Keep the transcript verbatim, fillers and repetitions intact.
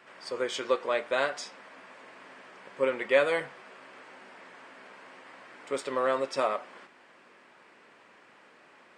So they should look like that. Put them together, twist them around the top.